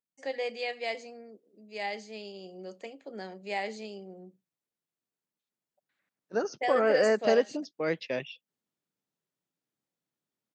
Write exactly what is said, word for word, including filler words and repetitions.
escolheria viagem viagem no tempo, não, viagem... Transporte, é teletransporte, acho.